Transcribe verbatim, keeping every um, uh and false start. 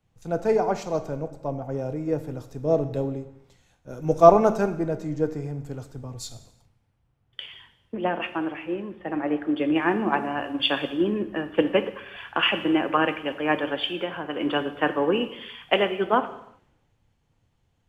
اثنتي عشرة نقطة معيارية في الاختبار الدولي مقارنة بنتيجتهم في الاختبار السابق. بسم الله الرحمن الرحيم، السلام عليكم جميعا وعلى المشاهدين. في البدء أحب أن أبارك للقيادة الرشيدة هذا الإنجاز التربوي الذي يضاف